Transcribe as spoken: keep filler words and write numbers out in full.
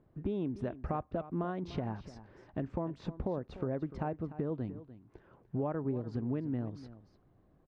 beams that propped up mine shafts and formed supports for every type of building, water wheels and windmills.